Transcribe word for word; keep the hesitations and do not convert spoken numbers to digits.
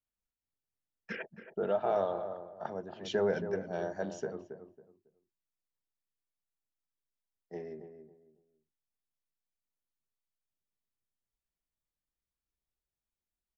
صراحة أحمد الفيشاوي قدمها هلسة أوي. إيه،